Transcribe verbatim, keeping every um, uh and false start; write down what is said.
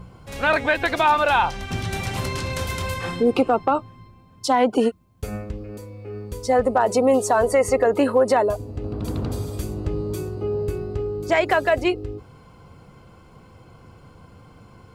नरक में तक हमरा उनके पापा चाय दी। जल्दबाजी में इंसान से ऐसी गलती हो जाला। चाय काका जी।